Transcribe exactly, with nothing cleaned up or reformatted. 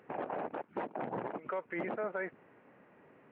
Cinco pisos, seis